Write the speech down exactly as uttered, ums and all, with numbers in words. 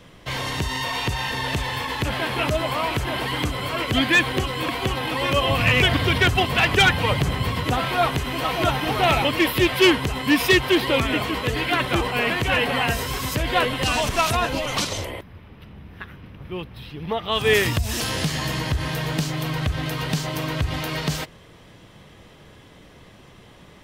Me défonce, me défonce, me défonce ta gueule, quoi. T'as peur, t'as peur, c'est ça, là. Quand tu te situes, il se situe, je te le dis. Dégage, dégage, dégage, tu commences ta rage. L'autre, j'ai maravé.